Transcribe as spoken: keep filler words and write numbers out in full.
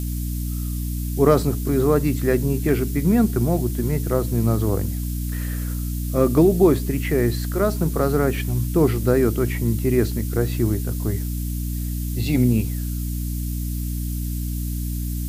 У разных производителей одни и те же пигменты могут иметь разные названия. Голубой, встречаясь с красным прозрачным, тоже дает очень интересный, красивый такой зимний